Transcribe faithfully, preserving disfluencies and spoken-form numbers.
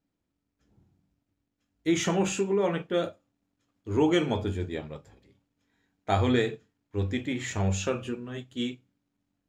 এই সমস্যাগুলো অনেকটা রোগের মতো যদি আমরা ধরি, তাহলে প্রতিটি সমস্যার জন্যই কি